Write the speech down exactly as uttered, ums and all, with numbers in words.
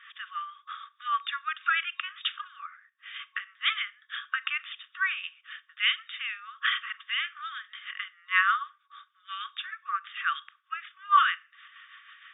First of all, Walter would fight against four, and then against three, then two, and then one, and now Walter wants help with one.